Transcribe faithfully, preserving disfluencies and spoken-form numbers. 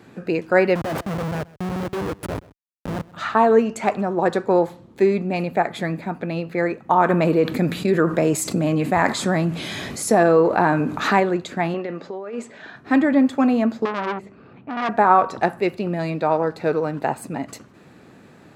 would be a great investment in that community. It's a highly technological food manufacturing company, very automated, computer-based manufacturing. So um, highly trained employees, one hundred twenty employees, and about a fifty million dollars total investment.